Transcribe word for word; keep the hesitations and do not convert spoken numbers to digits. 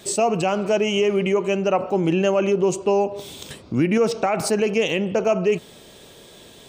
सब जानकारी ये वीडियो के अंदर आपको मिलने वाली है दोस्तों। वीडियो स्टार्ट से लेके एंड तक आप देख